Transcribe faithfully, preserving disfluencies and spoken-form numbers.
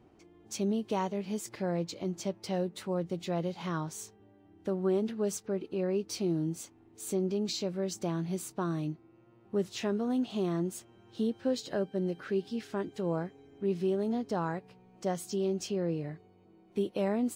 Timmy gathered his courage and tiptoed toward the dreaded house. The wind whispered eerie tunes, sending shivers down his spine. With trembling hands, he pushed open the creaky front door, revealing a dark, dusty interior. The air